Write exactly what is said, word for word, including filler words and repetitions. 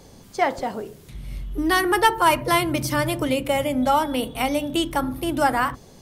चर्चा हुई। नर्मदा पाइपलाइन बिछाने को लेकर इंदौर में एल एंड टी कंपनी द्वारा